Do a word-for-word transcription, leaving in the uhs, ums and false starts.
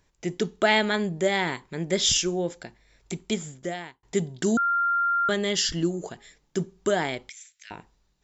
Ты тупая манда, мандашовка. Ты пизда. Ты дубаная шлюха. Тупая пизда.